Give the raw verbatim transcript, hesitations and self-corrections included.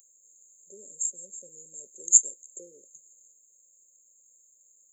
Go and find for me my bracelet, go.